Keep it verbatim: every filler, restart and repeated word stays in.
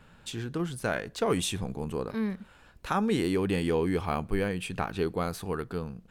其实都是在教育系统工作的，嗯，他们也有点犹豫，好像不愿意去打这个官司，或者更